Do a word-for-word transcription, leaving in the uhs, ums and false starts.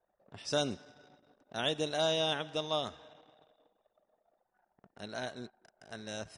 أحسنت. أعد الآية يا عبد الله. الآية